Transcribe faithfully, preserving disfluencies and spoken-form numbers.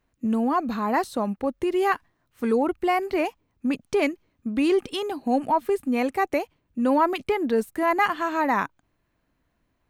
ᱱᱚᱶᱟ ᱵᱷᱟᱲᱟ ᱥᱚᱢᱯᱚᱛᱛᱤ ᱨᱮᱭᱟᱜ ᱯᱷᱞᱳᱨ ᱯᱞᱟᱱ ᱨᱮ ᱢᱤᱫᱴᱟᱝ ᱵᱤᱞᱴᱼᱤᱱ ᱦᱳᱢ ᱚᱯᱷᱤᱥ ᱧᱮᱞ ᱠᱟᱛᱮ ᱱᱚᱶᱟ ᱢᱤᱫᱴᱟᱝ ᱨᱟᱹᱥᱠᱟᱹ ᱟᱱᱟᱜ ᱦᱟᱦᱟᱲᱟᱜ ᱾